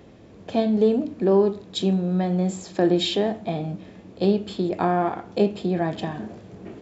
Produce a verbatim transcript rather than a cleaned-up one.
Ken Lim Low Jimenez Felicia and A P R A P Rajah